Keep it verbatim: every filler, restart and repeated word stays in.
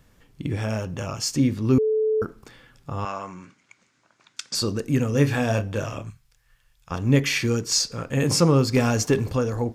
You had uh, Steve Lukather. Um, so that, you know, they've had um, uh, Nick Schutz, uh, and some of those guys didn't play their whole